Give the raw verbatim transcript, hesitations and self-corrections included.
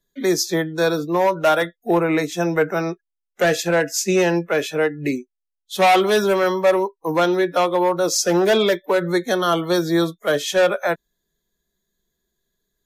state there is no direct correlation between pressure at C and pressure at D. So always remember, when we talk about a single liquid, we can always use pressure at